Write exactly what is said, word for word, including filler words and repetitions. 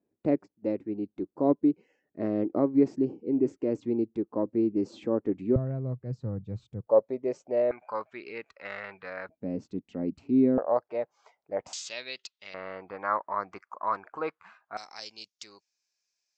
text that we need to copy. And obviously in this case we need to copy this shorted U R L. Okay, so just to copy this name, copy it and uh, paste it right here. Okay, let's save it. And now on the on click uh, I need to